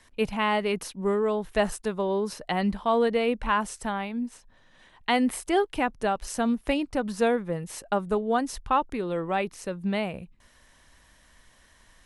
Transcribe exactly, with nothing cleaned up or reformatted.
It had its rural festivals and holiday pastimes, and still kept up some faint observance of the once popular rites of May.